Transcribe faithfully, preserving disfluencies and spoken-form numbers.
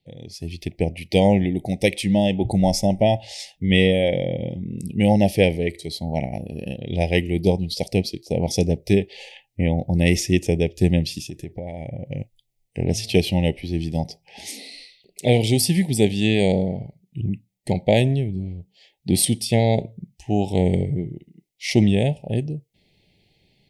Euh, ça évitait de perdre du temps. Le, le contact humain est beaucoup moins sympa, mais euh, mais on a fait avec. De toute façon, voilà, la règle d'or d'une startup, c'est de savoir s'adapter, et on, on a essayé de s'adapter, même si c'était pas euh, la situation la plus évidente. Alors, j'ai aussi vu que vous aviez euh, une campagne de, de soutien pour euh, Chaumière Aide.